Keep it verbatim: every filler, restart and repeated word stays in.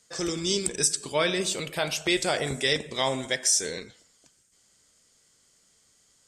Kolonien ist gräulich und kann später in gelbbraun wechseln.